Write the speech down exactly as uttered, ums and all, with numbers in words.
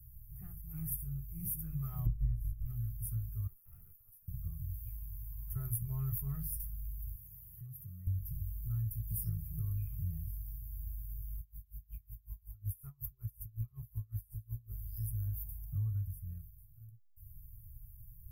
Eastern Eastern Mall is one hundred percent gone. one hundred percent gone. Transmara Forest? Close to ninety. ninety percent gone. Yes. The southwestern Mall Forest is all that is left. All that is left.